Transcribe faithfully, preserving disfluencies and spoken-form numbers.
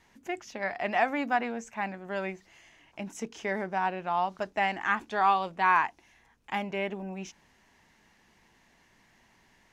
picture. And everybody was kind of really insecure about it all. But then after all of that ended, when we